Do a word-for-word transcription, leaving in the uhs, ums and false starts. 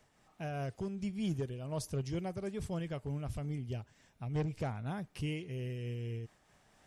eh, condividere la nostra giornata radiofonica con una famiglia americana che eh,